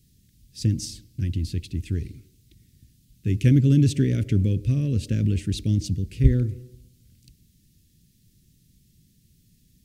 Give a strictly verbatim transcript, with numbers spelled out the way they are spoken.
since nineteen sixty-three. The chemical industry after Bhopal established responsible care.